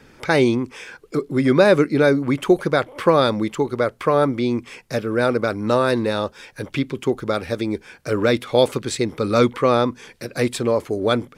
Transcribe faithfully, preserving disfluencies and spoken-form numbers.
paying. You may have, you know, we talk about prime. We talk about prime being at around about nine now, and people talk about having a rate half a percent below prime at eight and a half or one